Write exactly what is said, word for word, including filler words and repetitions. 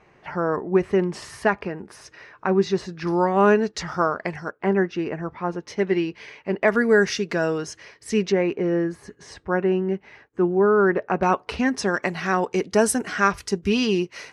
her within seconds. I was just drawn to her and her energy and her positivity. And everywhere she goes, C J is spreading the word about cancer and how it doesn't have to be